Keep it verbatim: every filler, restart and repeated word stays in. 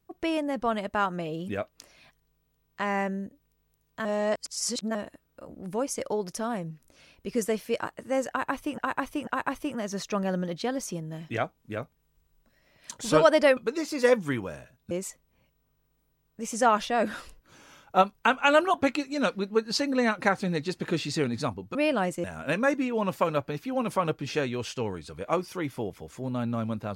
bee in their bonnet about me. Yep. Um, uh, voice it all the time because they feel there's. I, I think. I, I think. I, I think there's a strong element of jealousy in there. Yeah. Yeah. So but what they don't. But this is everywhere. Is this is our show. Um, and, and I'm not picking, you know, we're, we're singling out Catherine there just because she's here an example. But realise it. Yeah, and maybe you want to phone up, and if you want to phone up and share your stories of it, oh three four four, four nine nine, one thousand.